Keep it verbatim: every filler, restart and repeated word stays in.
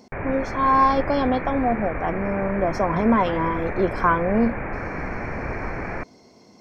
ไม่ใช่ ก็ยังไม่ต้องโมโห แป๊บหนึ่ง เดี๋ยวส่งให้ใหม่ไง อีกครั้ง